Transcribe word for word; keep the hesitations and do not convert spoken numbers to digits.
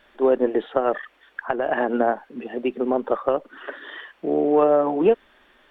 العدوان اللي صار على أهلنا بهذيك المنطقة ويبقى